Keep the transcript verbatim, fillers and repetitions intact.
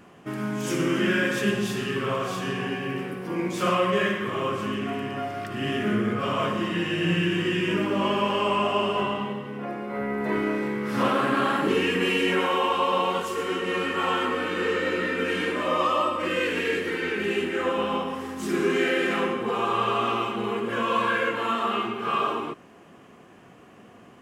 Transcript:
주의 진실하신 궁창에까지 이르나이다. 하나님이여 주는 하늘이 높이 들리며 주의 영광 온 열방 가운데